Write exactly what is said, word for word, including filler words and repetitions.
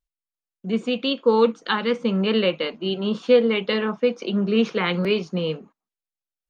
The city codes are a single letter, the initial letter of its English language name.